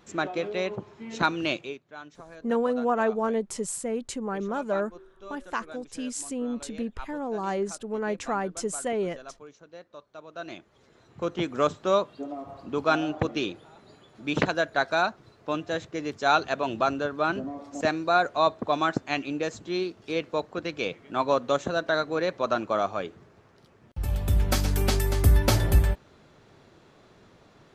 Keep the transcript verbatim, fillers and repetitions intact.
Knowing what I wanted to say to my mother, my faculties seemed to be paralyzed when I tried to say it. ক্ষতিগ্রস্ত দোকানপতি বিশ হাজার টাকা পঞ্চাশ KG চাল এবং Bandarban chamber of commerce and industry এর পক্ষ থেকে নগদ দশ হাজার টাকা করে প্রদান করা হয়।